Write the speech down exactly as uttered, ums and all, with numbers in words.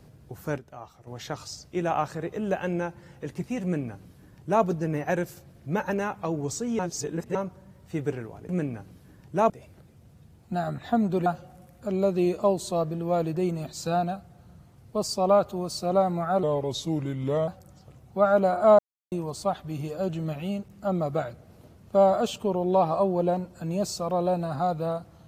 وفرد آخر وشخص إلى آخره، إلا أن الكثير منا لابد أن يعرف معنى أو وصية الإسلام في بر الوالدين منا لابد. نعم، الحمد لله الذي أوصى بالوالدين إحسانا، والصلاة والسلام على رسول الله وعلى آله وصحبه أجمعين. أما بعد، فأشكر الله أولا أن يسر لنا هذا